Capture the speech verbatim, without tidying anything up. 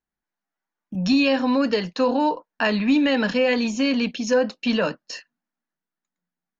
Guillermo del Toro a lui-même réalisé l'épisode pilote.